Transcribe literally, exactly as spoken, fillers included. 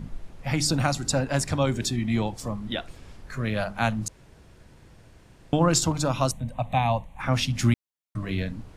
Hae-Sun has returned, has come over to New York from yeah. Korea, and Mora is talking to her husband about how she dreams of Korean.